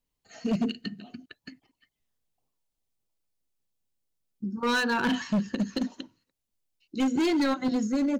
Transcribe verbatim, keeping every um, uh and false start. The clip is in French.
Voilà. Les aînés, on est les aînés